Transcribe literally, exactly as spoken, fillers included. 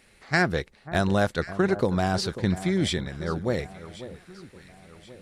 havoc and left a critical mass of confusion in their wake.